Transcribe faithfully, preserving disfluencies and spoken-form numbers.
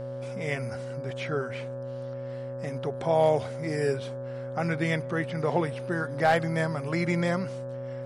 in the church. And so Paul is under the inspiration of the Holy Spirit guiding them and leading them.